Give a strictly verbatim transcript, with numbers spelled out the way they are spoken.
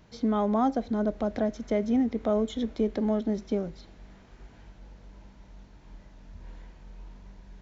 восемь алмазов надо потратить один и ты получишь где это можно сделать